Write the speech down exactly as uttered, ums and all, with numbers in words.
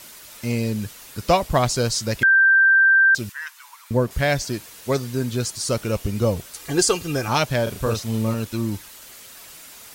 and the thought process that can work past it rather than just to suck it up and go. And it's something that I've had to personally learn through